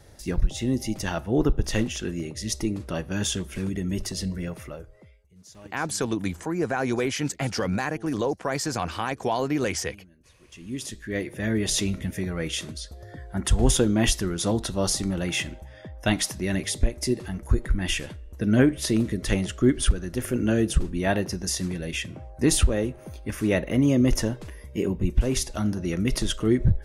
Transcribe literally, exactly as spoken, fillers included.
the opportunity to have all the potential of the existing Diverso fluid emitters and RealFlow. Absolutely free evaluations and dramatically low prices on high-quality LASIK, which are used to create various scene configurations and to also mesh the result of our simulation, thanks to the unexpected and quick mesher. The node scene contains groups where the different nodes will be added to the simulation. This way, if we add any emitter, it will be placed under the emitters group